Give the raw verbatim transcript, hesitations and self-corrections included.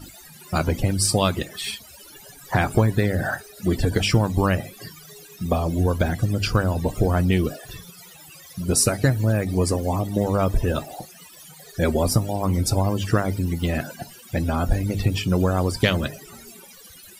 I became sluggish. Halfway there, we took a short break, but we were back on the trail before I knew it. The second leg was a lot more uphill. It wasn't long until I was dragging again and not paying attention to where I was going.